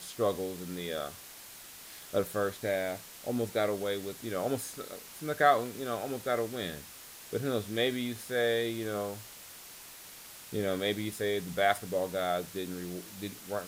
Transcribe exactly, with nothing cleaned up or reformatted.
struggles in the uh, of the first half. Almost got away with, you know, almost snuck out, you know, almost got a win. But who knows? Maybe you say, you know, you know, maybe you say the basketball guys didn't re- didn't weren't